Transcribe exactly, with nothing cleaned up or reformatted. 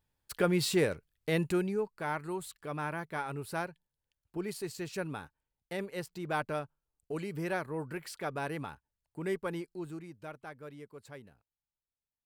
Commissioner Antonio Carlos कमाराका अनुसार police स्टेसनमा एमएसटीबाट Oliveira रोड्रिग्सका बारेमा कुनै पनि उजुरी दर्ता गरिएको छैन।